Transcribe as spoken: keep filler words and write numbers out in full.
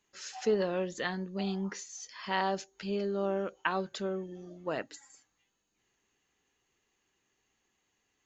Feathers and wings have paler outer webs.